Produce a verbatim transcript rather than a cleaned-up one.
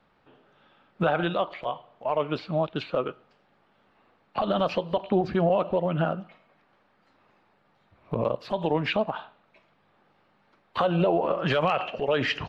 ذهب للأقصى وعرج للسماوات السبع، قال أنا صدقته فيما هو أكبر من هذا، فصدره انشرح. قال لو جمعت قريش